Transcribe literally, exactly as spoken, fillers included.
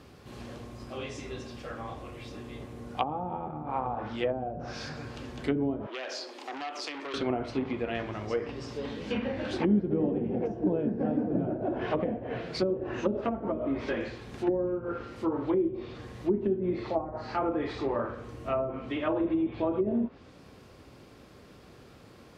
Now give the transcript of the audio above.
How easy it is to turn off when you're sleepy. Ah, yes. Good one. Yes. I'm not the same person when I'm sleepy than I am when I'm awake. Snooze ability. Okay, so let's talk about these things. For for weight, which of these clocks, how do they score? Um, the L E D plug-in?